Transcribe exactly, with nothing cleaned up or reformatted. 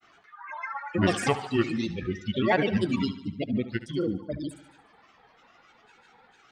Il software libero si grada di diritti per l'obiettivo per gli